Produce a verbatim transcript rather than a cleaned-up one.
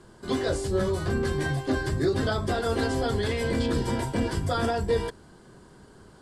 Educação, eu trabalho honestamente para defender.